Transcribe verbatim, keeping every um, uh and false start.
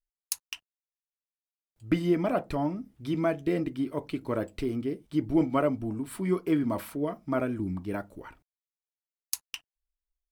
Biye maratong' gi ma dendgi okiko ratenge gi buomb marambulu fuyo ewi mafua maralum gi rakwar.